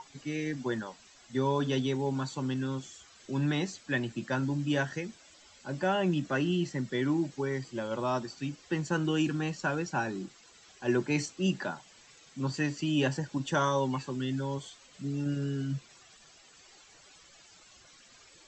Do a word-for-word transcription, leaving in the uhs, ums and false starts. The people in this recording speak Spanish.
Que bueno, yo ya llevo más o menos un mes planificando un viaje. Acá en mi país, en Perú, pues la verdad estoy pensando irme, ¿sabes? Al, a lo que es Ica. No sé si has escuchado más o menos. mm,